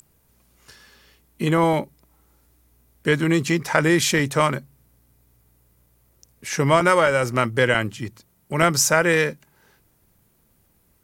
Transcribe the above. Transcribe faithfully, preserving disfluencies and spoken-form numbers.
اینو بدونید که این تله شیطانه. شما نباید از من برنجید. اونم سر